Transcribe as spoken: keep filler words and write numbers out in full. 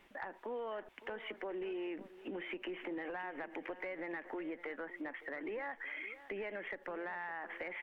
Ακούω τόση πολύ μουσική στην Ελλάδα που ποτέ δεν ακούγεται εδώ στην Αυστραλία. Πηγαίνω σε πολλά